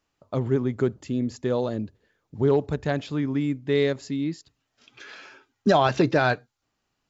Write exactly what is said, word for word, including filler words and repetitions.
a really good team still and will potentially lead the A F C East? No, I think that